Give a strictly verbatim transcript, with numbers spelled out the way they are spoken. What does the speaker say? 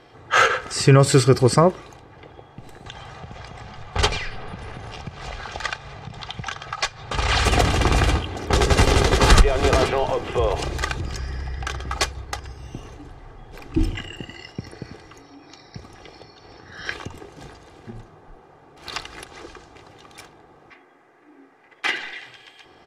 Sinon ce serait trop simple. Dernier agent homme fort.